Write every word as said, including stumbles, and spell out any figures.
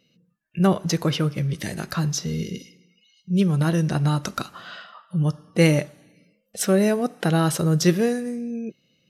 の自己表現みたいな感じにもなるんだなとか思って、それを思ったら、その自分